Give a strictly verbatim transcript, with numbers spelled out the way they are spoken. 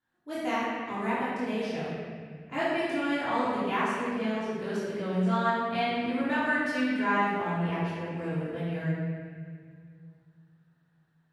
With that, I'll wrap up today's show. I hope you enjoyed all of the ghastly tales of ghostly goings on, and you remember to drive on the actual road when you're